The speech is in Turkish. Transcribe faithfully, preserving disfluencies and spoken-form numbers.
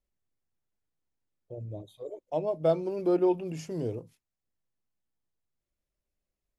Ondan sonra. Ama ben bunun böyle olduğunu düşünmüyorum.